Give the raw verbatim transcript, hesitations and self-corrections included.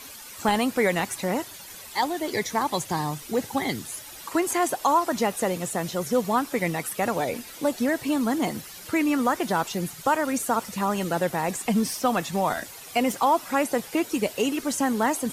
Planning for your next trip? Elevate your travel style with Quince. Quince has all the jet-setting essentials you'll want for your next getaway, like European linen, premium luggage options, buttery soft Italian leather bags, and so much more. And is all priced at fifty to eighty percent less than